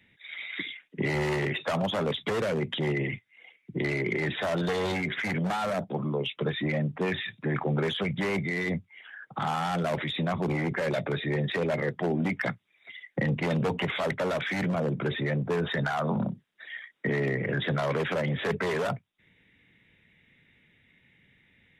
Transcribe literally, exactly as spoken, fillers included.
Eh, estamos a la espera de que eh, esa ley firmada por los presidentes del Congreso llegue a la Oficina Jurídica de la Presidencia de la República. Entiendo que falta la firma del presidente del Senado, eh, el senador Efraín Cepeda.